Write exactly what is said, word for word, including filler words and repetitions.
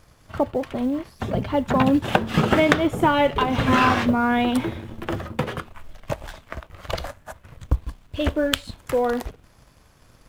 couple things, like headphones. Then this side I have my papers for